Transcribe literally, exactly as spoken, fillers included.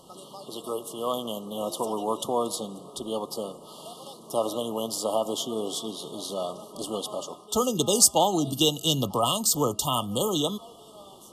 is a great feeling, and you know, it's what we work towards, and to be able to to have as many wins as I have this year is is is, uh, is really special. Turning to baseball, we begin in the Bronx, where Tom Merriam